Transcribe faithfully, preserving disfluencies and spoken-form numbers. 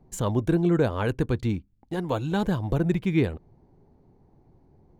സമുദ്രങ്ങളുടെ ആഴത്തെപ്പറ്റി ഞാൻ വല്ലാതെ അമ്പരന്നിരിക്കുകയാണ്.